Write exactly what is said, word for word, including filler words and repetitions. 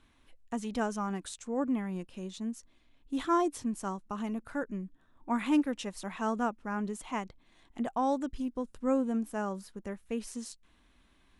As he does on extraordinary occasions, he hides himself behind a curtain, or handkerchiefs are held up round his head, and all the people throw themselves with their faces